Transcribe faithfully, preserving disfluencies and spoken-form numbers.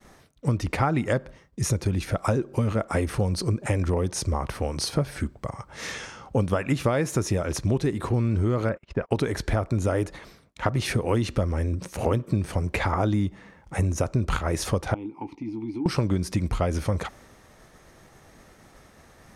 Und die Kali-App ist natürlich für all eure iPhones und Android-Smartphones verfügbar. Und weil ich weiß, dass ihr als Motorikonen-Hörer echte Autoexperten seid, habe ich für euch bei meinen Freunden von Kali einen satten Preisvorteil auf die sowieso schon günstigen Preise von Kali.